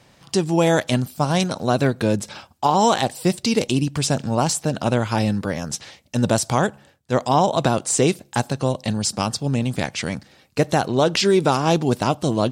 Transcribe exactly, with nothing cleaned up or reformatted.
activewear, and fine leather goods, all at fifty to eighty percent less than other high-end brands. And the best part? They're all about safe, ethical, and responsible manufacturing. Get that luxury vibe without the luxury.